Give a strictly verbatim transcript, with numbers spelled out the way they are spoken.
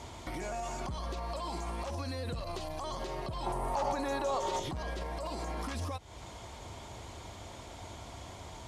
Yeah, uh, oh, open it up. Uh, oh, open it up.